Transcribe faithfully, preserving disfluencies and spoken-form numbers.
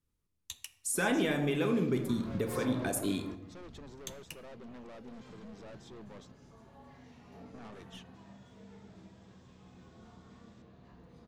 Saniya mai launin baƙi da fari a tsaye.